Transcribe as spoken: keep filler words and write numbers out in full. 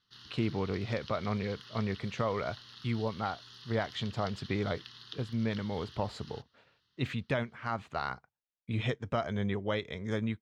keyboard or you hit a button on your on your controller, you want that reaction time to be like as minimal as possible. If you don't have that, you hit the button and you're waiting, then you